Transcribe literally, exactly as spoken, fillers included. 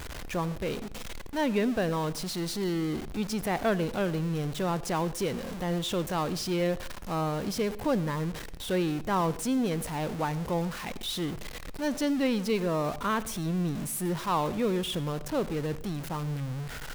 装备。那原本哦，其实是预计在二零二零年就要交建的，但是受到一些呃一些困难，所以到今年才完工海试。那针对这个阿提米斯号又有什么特别的地方呢？